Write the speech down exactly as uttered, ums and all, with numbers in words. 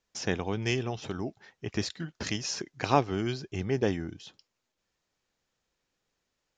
Marcelle Renée Lancelot était sculptrice, graveuse et médailleuse.